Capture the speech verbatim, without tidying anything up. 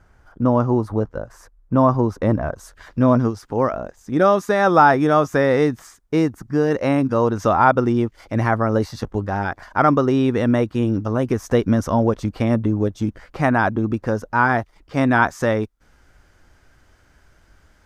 knowing who's with us, knowing who's in us, knowing who's for us. You know what I'm saying? Like, you know what I'm saying? It's it's good and golden. So I believe in having a relationship with God. I don't believe in making blanket statements on what you can do, what you cannot do, because I cannot say,